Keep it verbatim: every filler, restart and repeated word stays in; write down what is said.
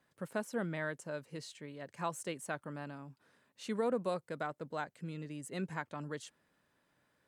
professor emerita of history at Cal State Sacramento. She wrote a book about the Black community's impact on Richmond.